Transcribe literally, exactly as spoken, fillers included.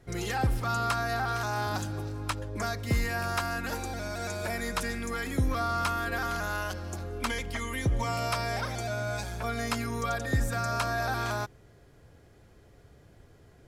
Me a fire, Makiana. Anything where you wanna, make you require. Only you I desire.